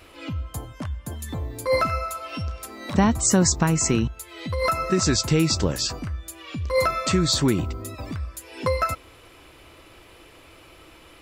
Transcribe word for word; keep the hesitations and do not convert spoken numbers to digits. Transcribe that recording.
That's so spicy. This is tasteless. Too sweet.